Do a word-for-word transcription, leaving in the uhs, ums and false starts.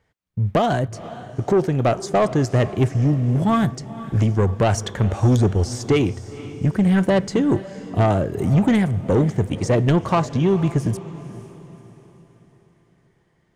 But the cool thing about Svelte is that if you want the robust composable state, you can have that too. Uh, you can have both of these at no cost to you because it's